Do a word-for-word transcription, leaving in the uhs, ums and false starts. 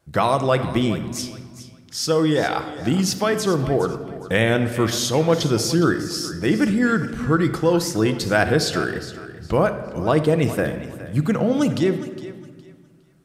godlike beings. So yeah, these fights are important, and for so much of the series, they've adhered pretty closely to that history. But like anything, you can only give